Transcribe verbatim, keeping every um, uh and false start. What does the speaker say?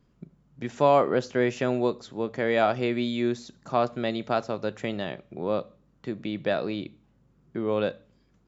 Before restoration works were carried out, heavy use caused many parts of the train network to be badly eroded.